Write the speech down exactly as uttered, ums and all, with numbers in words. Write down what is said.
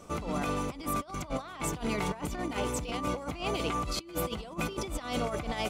and is built to last on your dresser, nightstand, or vanity. Choose the Yofi Design Organizer